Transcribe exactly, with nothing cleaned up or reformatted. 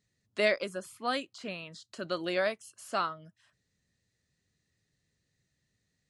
There is a slight change to the lyrics sung